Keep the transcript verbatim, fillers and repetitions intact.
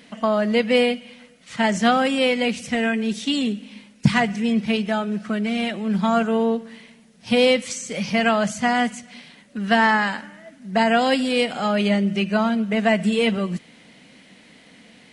قالب فضای الکترونیکی تدوین پیدا میکنه اونها رو حفظ، حراست و برای آیندگان به ودیعه بگذاریم.